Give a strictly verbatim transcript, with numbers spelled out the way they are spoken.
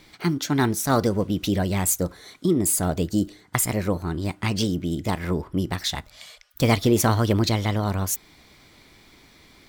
همچنان ساده و بی پیرایه است و این سادگی اثر روحانی عجیبی در روح می بخشد که در کلیساهای مجلل و آراست